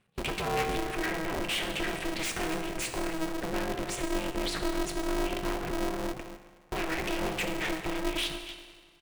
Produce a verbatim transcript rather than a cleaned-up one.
People cried out and shelter from discovery and spoil. The relatives and neighbors who once were made our world. Now our children have vanished.